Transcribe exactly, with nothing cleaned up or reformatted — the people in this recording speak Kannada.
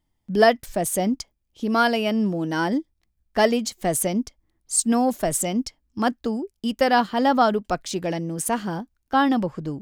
Blood pheasant, Himalayan monal, kalij pheasant, snow pheasant ಮತ್ತು ಇತರ ಹಲವಾರು ಪಕ್ಷಿಗಳನ್ನು ಸಹ ಕಾಣಬಹುದು.